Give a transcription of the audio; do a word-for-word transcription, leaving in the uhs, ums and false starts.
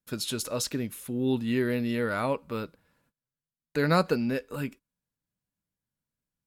if it's just us getting fooled year in, year out, but they're not the, like,